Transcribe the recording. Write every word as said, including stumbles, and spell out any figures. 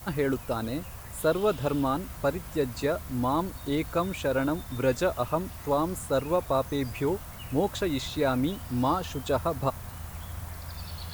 ಹೇಳುತ್ತಾನೆ, ಸರ್ವಧರ್ಮಾನ್ ಪರಿತ್ಯಜ್ಯ ಮಾಂ ಏಕಂ ಶರಣಂ ವ್ರಜ ಅಹಂ ತ್ವಾಂ ಸರ್ವ ಪಾಪೇಭ್ಯೋ ಮೋಕ್ಷಯಿಷ್ಯಾಮಿ ಮಾ ಶುಚಃ ಭ